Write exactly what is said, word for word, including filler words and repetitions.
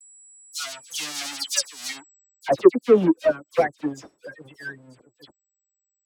Uh, again, my name is Michael Wu. I typically uh, practice uh, in the area of